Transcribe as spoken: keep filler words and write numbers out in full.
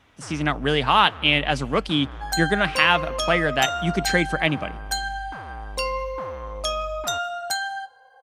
the season out really hot, and as a rookie, you're going to have a player that you could trade for anybody.